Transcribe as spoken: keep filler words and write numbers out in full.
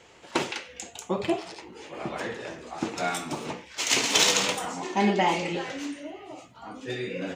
okay అని bag